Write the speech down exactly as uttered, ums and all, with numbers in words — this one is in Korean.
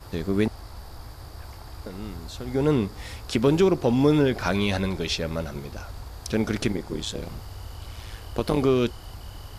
네, 그 왜 설교는 기본적으로 본문을 강의하는 것이야만 합니다. 저는 그렇게 믿고 있어요. 보통 그